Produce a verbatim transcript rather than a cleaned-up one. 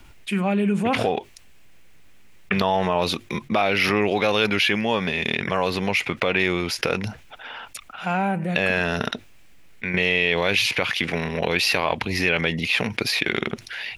Tu devras aller le voir? Pro... Non, malheureusement. Bah, je le regarderai de chez moi, mais malheureusement, je peux pas aller au stade. Ah, d'accord. Euh... Mais ouais, j'espère qu'ils vont réussir à briser la malédiction parce que